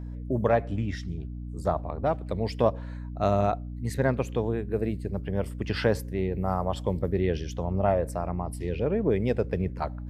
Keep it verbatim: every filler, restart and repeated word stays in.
убрать лишний запах, да, потому что, э, несмотря на то, что вы говорите, например, в путешествии на морском побережье, что вам нравится аромат свежей рыбы, нет, это не так.